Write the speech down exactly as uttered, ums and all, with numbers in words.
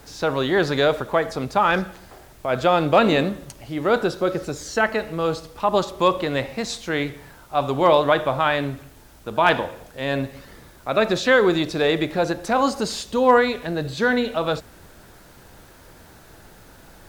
several years ago, for quite some time, by John Bunyan. He wrote this book. It's the second most published book in the history of the world, right behind the Bible. And I'd like to share it with you today because it tells the story and the journey of a